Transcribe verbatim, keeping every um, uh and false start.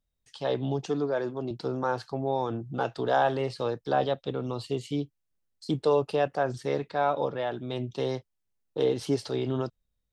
que hay muchos lugares bonitos más como naturales o de playa, pero no sé si, si todo queda tan cerca o realmente eh, si estoy en un